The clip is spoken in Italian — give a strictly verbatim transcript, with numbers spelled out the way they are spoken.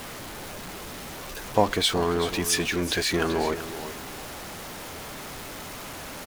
Poche sono le notizie giunte sino a noi.